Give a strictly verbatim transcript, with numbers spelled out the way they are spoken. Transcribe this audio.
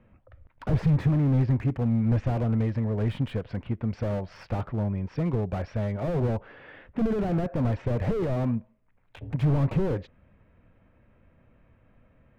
I've seen too many amazing people miss out on amazing relationships and keep themselves stuck, lonely, and single by saying, oh, well, the minute I met them, I said, hey, um, do you want kids?